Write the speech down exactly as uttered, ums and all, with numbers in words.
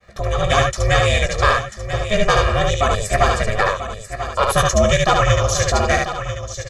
동료는 두 명이 있지만 특별히 나는 이번이 세 번째입니다. 앞서 좋은 일 더블유 씨 전대